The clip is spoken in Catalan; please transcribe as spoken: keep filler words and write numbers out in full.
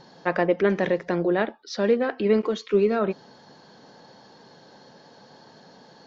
Placa de planta rectangular, sòlida i ben construïda orientada a ponent.